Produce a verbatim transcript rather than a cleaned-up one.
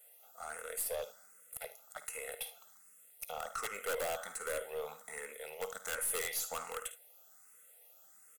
Uh, and I said, I, I can't. Uh, I couldn't go back into that room and, and look at that face one more time.